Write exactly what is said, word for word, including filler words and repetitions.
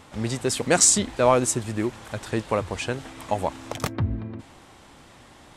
méditation. Merci d'avoir regardé cette vidéo. À très vite pour la prochaine. Au revoir.